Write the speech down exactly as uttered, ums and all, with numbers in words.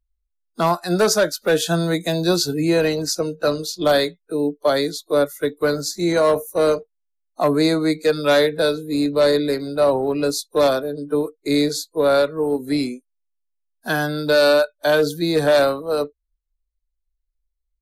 Now in this expression we can just rearrange some terms like two pi square frequency of uh, a wave we can write as V by lambda whole square into A square rho V, and uh, as we have uh,